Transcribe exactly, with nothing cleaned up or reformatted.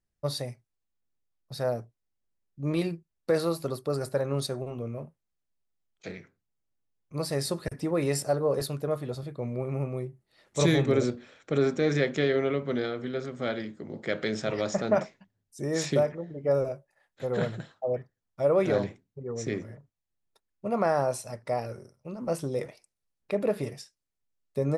no sé, o sea, mil pesos te los puedes gastar en un segundo, ¿no? Sí. No sé, es subjetivo y es algo, es un tema filosófico muy, muy, muy Sí, por profundo, eso, ¿eh? por eso te decía que ahí uno lo pone a filosofar y como que a pensar bastante. Sí, está Sí, complicada, pero bueno, a ver, a ver, voy yo, dale, voy yo, voy yo, sí. eh. Una más acá, una más leve. ¿Qué prefieres?